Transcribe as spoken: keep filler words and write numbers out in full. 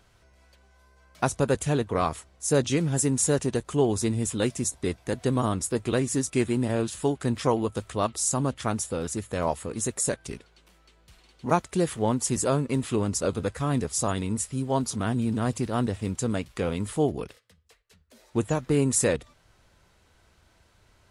As per the Telegraph, Sir Jim has inserted a clause in his latest bid that demands the Glazers give Ineos full control of the club's summer transfers if their offer is accepted. Ratcliffe wants his own influence over the kind of signings he wants Man United under him to make going forward. With that being said,